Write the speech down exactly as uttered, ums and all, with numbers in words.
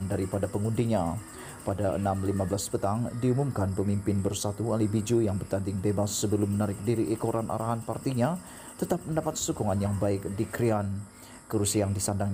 daripada pengundinya. Pada enam lima belas petang, diumumkan pemimpin Bersatu Ali Biju yang bertanding bebas sebelum menarik diri ekoran arahan partinya tetap mendapat sokongan yang baik di Krian. Kerusi yang disandang